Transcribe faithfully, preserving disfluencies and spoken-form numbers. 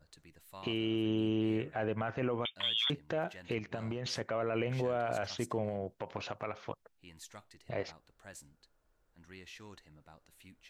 Y además de lo evangelista, él también sacaba la lengua así como para posar para la foto.